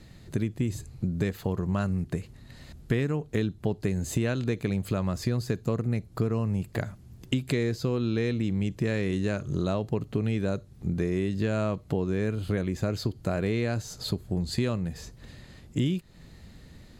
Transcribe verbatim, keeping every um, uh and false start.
artritis deformante. Pero el potencial de que la inflamación se torne crónica y que eso le limite a ella la oportunidad de ella poder realizar sus tareas, sus funciones, y